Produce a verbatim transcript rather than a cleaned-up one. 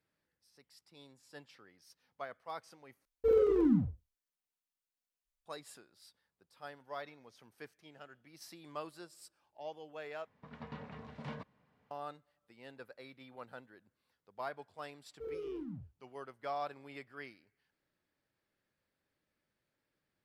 sixteen centuries by approximately places. The time of writing was from fifteen hundred B C, Moses, all the way up on the end of A D one hundred. The Bible claims to be the Word of God, and we agree.